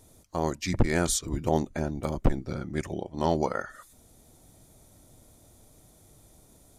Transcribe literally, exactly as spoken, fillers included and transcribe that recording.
our G P S so we don't end up in the middle of nowhere.